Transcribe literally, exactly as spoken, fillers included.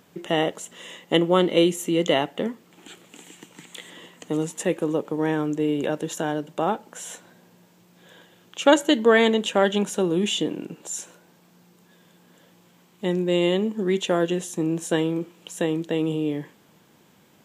packs and one A C adapter. And let's take a look around the other side of the box. Trusted brand and charging solutions. And then recharges in the same same thing here.